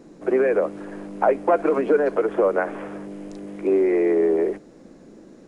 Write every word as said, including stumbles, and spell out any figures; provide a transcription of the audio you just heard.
Primero, hay cuatro millones de personas que